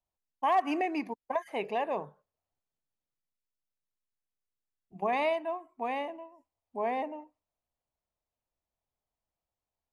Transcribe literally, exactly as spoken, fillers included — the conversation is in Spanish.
Ah, dime mi puntaje, claro. Bueno, bueno, bueno.